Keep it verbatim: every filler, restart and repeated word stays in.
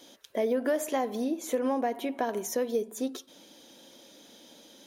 La Yougoslavie, seulement battue par les Soviétiques,